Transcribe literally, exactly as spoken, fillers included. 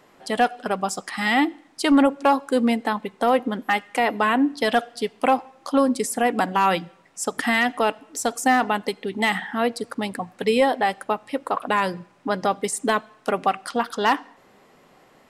จริกระบสักหาเจ้ามนุษย์โปรคือเมนตังปิโต้มันไอแก่บ้านจริกจีโปรคลุนจีสไลบันลอยสักหากอดสักซาบันติดตุยหน้าให้จุกเมนของเปรี้ยได้กว่าเพียบกอกดาวบนตัวปิสดับประวัติคลักละ